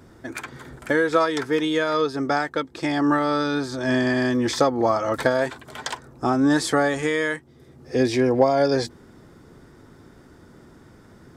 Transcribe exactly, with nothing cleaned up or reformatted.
Here's all your videos and backup cameras and your subwatt, okay? On this right here is your wireless